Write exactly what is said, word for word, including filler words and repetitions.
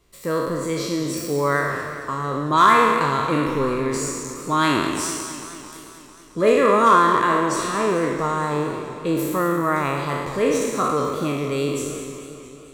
fill positions for uh, my uh, employers' clients. Later on, I was hired by a firm where I had placed a couple of candidates